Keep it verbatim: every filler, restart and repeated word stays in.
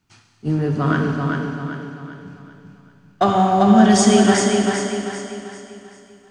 You move on, move on, move on, move on. Oh, what a save, a save, a save.